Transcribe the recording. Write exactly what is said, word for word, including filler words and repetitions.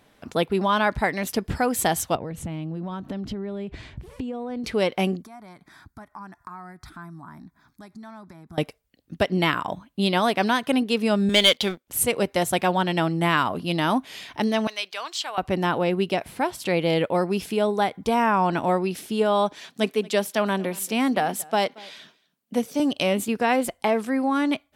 Like, we want our partners to process what we're saying. We want them to really feel into it and get it, but on our timeline. Like, no, no, babe. Like, but now, you know, like, I'm not going to give you a minute to sit with this. Like, I want to know now, you know? And then when they don't show up in that way, we get frustrated, or we feel let down, or we feel like they just don't understand us. But the thing is, you guys, everyone